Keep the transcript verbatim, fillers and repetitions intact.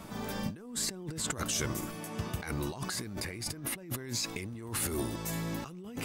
No cell destruction, and locks in taste and flavors in your food. Unlike